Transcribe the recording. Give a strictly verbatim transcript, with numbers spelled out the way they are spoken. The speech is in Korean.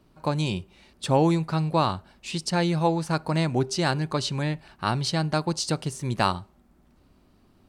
사건이 저우융캉과 쉬차이허우 사건에 못지않을 것임을 암시한다고 지적했습니다.